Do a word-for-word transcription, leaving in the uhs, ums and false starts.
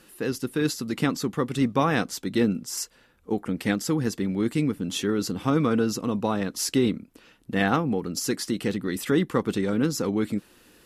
as the first of the council property buyouts begins. Auckland Council has been working with insurers and homeowners on a buyout scheme. Now, more than sixty Category three property owners are working